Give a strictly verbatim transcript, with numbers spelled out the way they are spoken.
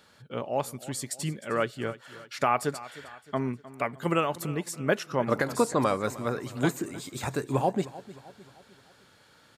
äh, Austin drei sechzehn Era hier startet. Ähm, da können wir dann auch zum nächsten Match kommen. Aber ganz kurz nochmal, was, was ich wusste, ich, ich hatte überhaupt nicht